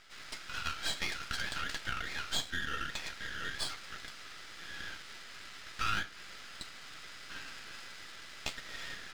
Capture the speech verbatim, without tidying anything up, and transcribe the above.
feelings I talked about, you know, superiority, inferiority, so forth. But